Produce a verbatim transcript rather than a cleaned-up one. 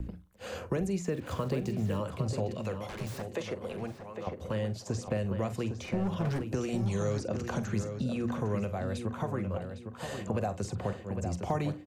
Renzi said Conte did not consult other parties sufficiently when drawing plans to spend roughly two hundred billion euros of the country's E U coronavirus recovery money. And without the support of Renzi's party,